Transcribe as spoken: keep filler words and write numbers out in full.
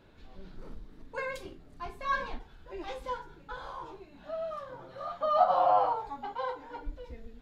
Where is he? I saw him. I saw. Oh. Oh.